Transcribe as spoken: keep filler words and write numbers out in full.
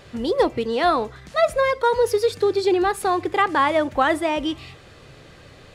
Minha opinião? Mas não é como se os estúdios de animação que trabalham com a Z E G